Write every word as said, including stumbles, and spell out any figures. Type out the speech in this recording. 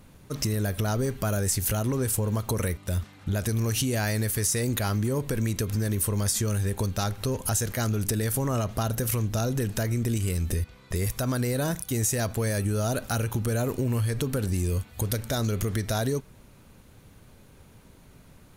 tiene la clave para descifrarlo de forma correcta. La tecnología N F C, en cambio, permite obtener informaciones de contacto acercando el teléfono a la parte frontal del tag inteligente. De esta manera, quien sea puede ayudar a recuperar un objeto perdido, contactando al propietario